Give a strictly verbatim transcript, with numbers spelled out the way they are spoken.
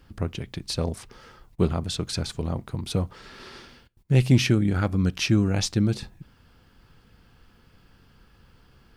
the project itself will have a successful outcome. So making sure you have a mature estimate.